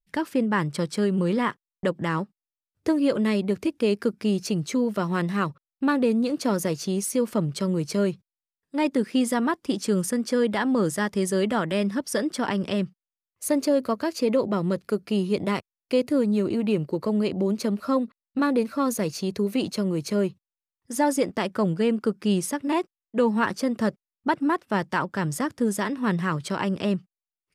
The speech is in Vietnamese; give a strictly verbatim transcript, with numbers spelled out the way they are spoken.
các phiên bản trò chơi mới lạ, độc đáo. Thương hiệu này được thiết kế cực kỳ chỉnh chu và hoàn hảo, mang đến những trò giải trí siêu phẩm cho người chơi. Ngay từ khi ra mắt, thị trường sân chơi đã mở ra thế giới đỏ đen hấp dẫn cho anh em. Sân chơi có các chế độ bảo mật cực kỳ hiện đại, kế thừa nhiều ưu điểm của công nghệ bốn chấm không, mang đến kho giải trí thú vị cho người chơi. Giao diện tại cổng game cực kỳ sắc nét, đồ họa chân thật, bắt mắt và tạo cảm giác thư giãn hoàn hảo cho anh em.